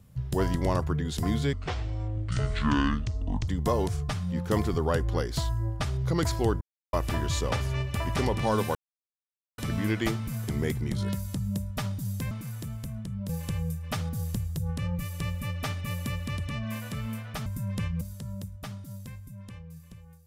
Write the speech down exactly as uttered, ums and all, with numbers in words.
Whether you want to produce music, D J, or do both, you've come to the right place. Come explore Dot for yourself. Become a part of our community and make music.